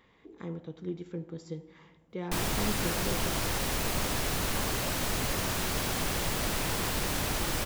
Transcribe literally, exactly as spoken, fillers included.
I'm a totally different person. There are times